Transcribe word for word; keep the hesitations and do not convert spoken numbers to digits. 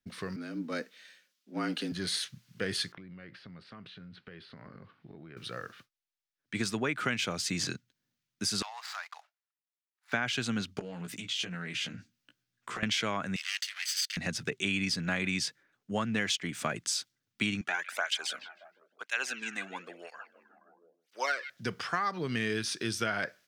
from them, but one can just basically make some assumptions based on what we observe. Because the way Crenshaw sees it, this is all a cycle. Fascism is born with each generation. Crenshaw and the anti-racist skinheads of the eighties and nineties won their street fights, beating back fascism. But that doesn't mean they won the war. What the problem is, is that